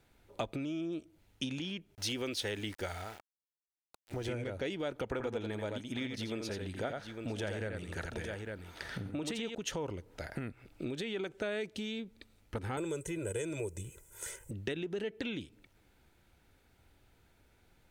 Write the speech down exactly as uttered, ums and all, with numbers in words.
अपनी इलीट जीवन शैली का, मैं कई बार कपड़े बदलने वाली इलीट जीवन शैली का मुजाहिरा नहीं करते। मुझे ये कुछ और लगता है। मुझे ये लगता है कि प्रधानमंत्री नरेंद्र मोदी डेलिबरेटली